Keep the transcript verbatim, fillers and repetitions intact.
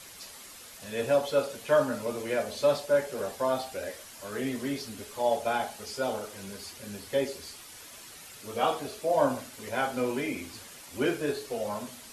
And it helps us determine whether we have a suspect or a prospect or any reason to call back the seller in this in these cases. Without this form, we have no leads. With this form,